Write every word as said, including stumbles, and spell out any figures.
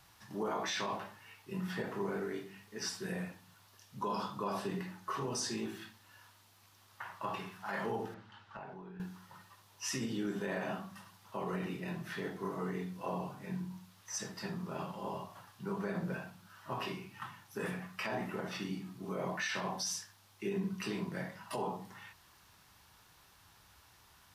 workshop in February is the Gothic Cursive. Okay, I hope I will see you there already in February or in September or November. Okay, the calligraphy workshops in Klingberg. Oh,